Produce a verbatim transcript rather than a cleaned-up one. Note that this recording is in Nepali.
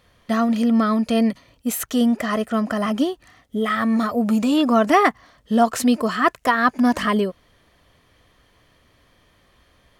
डाउनहिल माउन्टेन स्किइङ कार्यक्रमका लागि लाममा उभिँदै गर्दा लक्ष्मीको हात काँप्न थाल्यो।